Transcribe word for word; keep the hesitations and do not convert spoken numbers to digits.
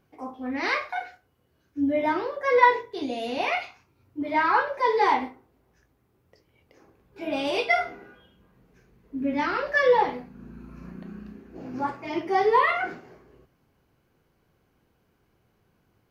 coconut brown colour के लिए brown colour, thread brown colour, water colour,